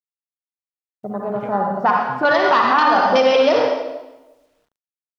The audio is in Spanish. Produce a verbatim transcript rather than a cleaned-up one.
Como que no saben. O sea, solo en bajado. Deberían